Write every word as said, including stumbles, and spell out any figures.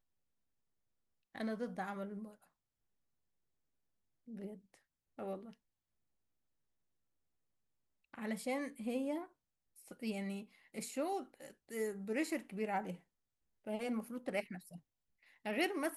انا ضد عمل المرأة. بجد. اه والله. علشان هي ص- يعني الشغل بريشر كبير عليها، فهي المفروض تريح نفسها. غير